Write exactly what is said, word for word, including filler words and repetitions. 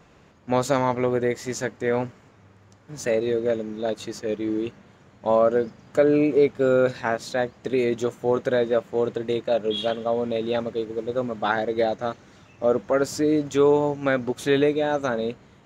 मौसम आप लोग देख ही सकते हो, सहरी हो गया अल्हम्दुलिल्लाह, अच्छी सहरी हुई। और कल एक हैशटैग थ्री जो फोर्थ रह गया फोर्थ डे का रमज़ान का वो नहीं लिया मैं कहीं को बोले, तो मैं बाहर गया था और ऊपर से जो मैं बुक्स ले ले गया था नहीं